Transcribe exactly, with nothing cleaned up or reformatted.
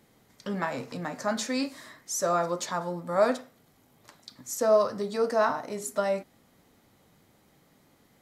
in my in my country, so I will travel abroad. So the yoga is like